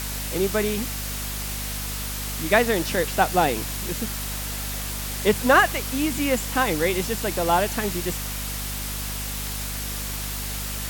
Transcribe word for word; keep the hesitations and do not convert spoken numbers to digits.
Anybody? You guys are in church. Stop lying. This is, it's not the easiest time, right? It's just like a lot of times you just,